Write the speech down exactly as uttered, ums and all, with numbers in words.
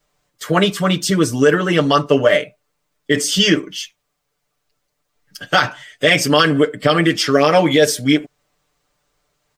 twenty twenty-two is literally a month away. It's huge. Thanks, Amon. Coming to Toronto. Yes, we